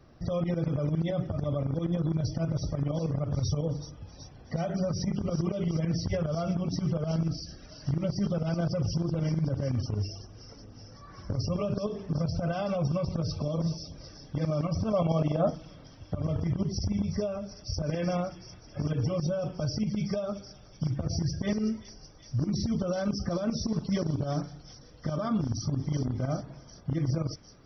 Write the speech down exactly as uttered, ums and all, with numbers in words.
La història de Catalunya per la vergonya d'un estat espanyol repressor que ha exercit una dura violència davant d'uns ciutadans i unes ciutadanes absolutament indefensos. Però sobretot restarà en els nostres cors i en la nostra memòria per l'actitud cívica, serena, coratjosa, pacífica i persistent d'uns ciutadans que van sortir a votar, que vam sortir a votar i exercir